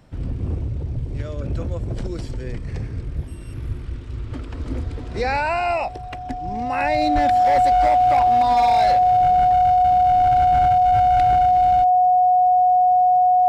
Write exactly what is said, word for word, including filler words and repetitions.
Jo, und dumm auf dem Fußweg. Ja! Meine Fresse, guck doch mal!